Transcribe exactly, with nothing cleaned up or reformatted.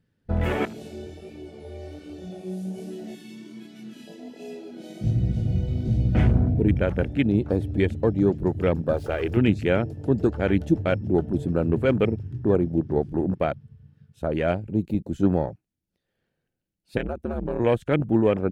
Berita terkini S B S Audio Program Bahasa Indonesia untuk hari Jumat dua puluh sembilan November dua ribu dua puluh empat. Saya Riki Kusumo. Senat telah meloloskan puluhan